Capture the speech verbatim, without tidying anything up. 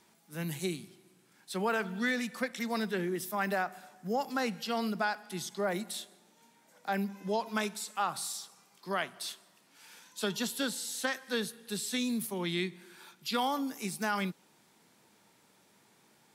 than he. So what I really quickly want to do is find out what made John the Baptist great and what makes us great. So just to set the, the scene for you, John is now in